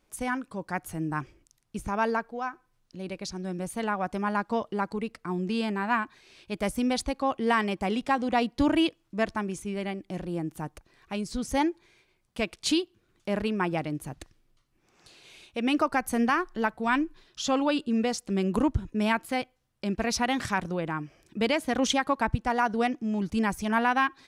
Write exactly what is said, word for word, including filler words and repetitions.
zean kokatzen da. Izabal lakua, Leirek esan duen bezala, Guatemalako lakurik handiena da, eta ezinbesteko lan eta elikadura iturri bertan bizi diren herrientzat. Hain zuzen, Kekchi herri mailarentzat. Hemen kokatzen da, lakuan, Solway Investment Group mehatze enpresaren jarduera. Berez, Errusiako kapitala duen multinazionala da,